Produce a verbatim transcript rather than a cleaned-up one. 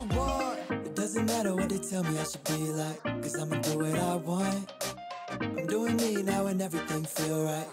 It doesn't matter what they tell me I should be like, cause I'ma do what I want. I'm doing me now and everything feel right.